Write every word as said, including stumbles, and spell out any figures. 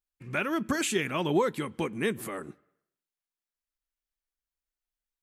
Better appreciate all the work you're putting in, Fern.